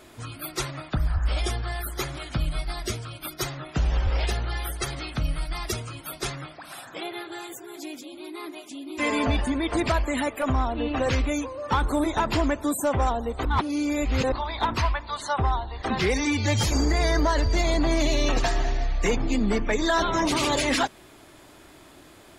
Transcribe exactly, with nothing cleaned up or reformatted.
तेरी मीठी मीठी बातें है कमाल कर गई, आंखों ही आंखों में तू सवाल आंखों में तू सवाल दिल्ली दे किन्ने मरदे ने ते किन्ने पहला तुम्हारे